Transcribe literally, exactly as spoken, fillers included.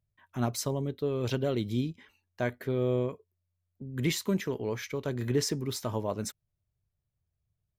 a napsalo mi to řada lidí, tak když skončilo Ulož to, tak kdy si budu stahovat ten